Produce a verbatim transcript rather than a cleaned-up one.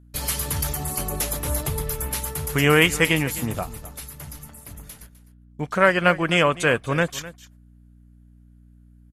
브이오에이 세계뉴스입니다. 우크라이나군이 어제 도네츠크